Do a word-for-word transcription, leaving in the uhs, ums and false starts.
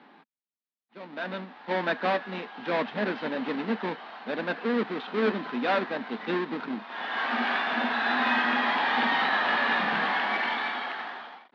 John Lennon, Paul McCartney, George Harrison en Jimmy Nicol werden met oorverscheurend gejuich en gegil begroet.